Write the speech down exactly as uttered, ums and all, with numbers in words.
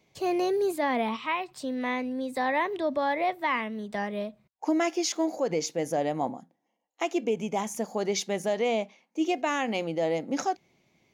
که نمیذاره، هرچی من میذارم دوباره ور میداره. کمکش کن خودش بذاره مامان. اگه بدی دست خودش بذاره دیگه بر نمیداره. میخواد